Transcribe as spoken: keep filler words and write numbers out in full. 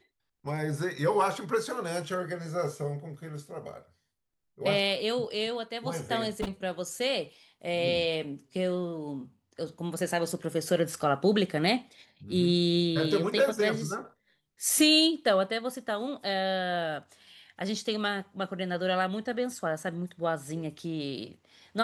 Mas eh, eu acho impressionante a organização com que eles trabalham. Eu acho É, eu, eu até vou um citar um exemplo. exemplo para você, Hum, é, que eu, eu, como você sabe, eu sou professora de escola pública, né? uhum. Deve E ter eu muito tenho exemplo, né? possibilidade. Sim, então, até vou citar um. Eh, a gente tem uma, uma coordenadora lá muito abençoada, sabe? Muito boazinha que.